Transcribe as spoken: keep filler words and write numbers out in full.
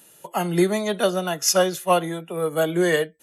I'm leaving it as an exercise for you to evaluate